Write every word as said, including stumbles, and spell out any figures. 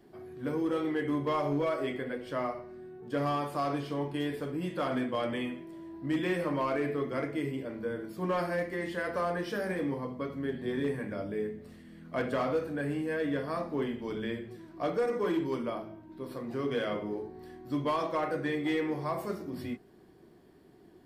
लहू रंग में डूबा हुआ एक नक्शा, जहां साजिशों के सभी ताने बाने मिले हमारे तो घर के ही अंदर। सुना है कि शैतान शहरे मोहब्बत में डेरे हैं डाले, इजाजत नहीं है यहाँ कोई बोले, अगर कोई बोला तो समझो गया वो, जुबान काट देंगे मुहाफिज उसी।